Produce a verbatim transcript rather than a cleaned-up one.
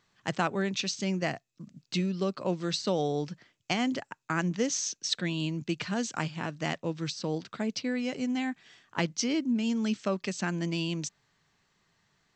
I thought were interesting that do look oversold. And on this screen, because I have that oversold criteria in there, I did mainly focus on the names